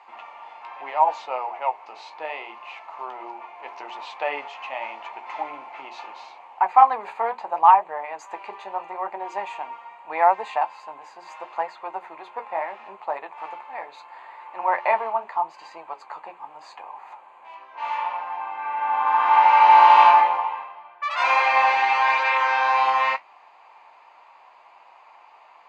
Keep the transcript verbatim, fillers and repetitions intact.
We also help the stage crew if there's a stage change between pieces. I fondly refer to the library as the kitchen of the organization. We are the chefs, and this is the place where the food is prepared and plated for the players, and where everyone comes to see what's cooking on the stove.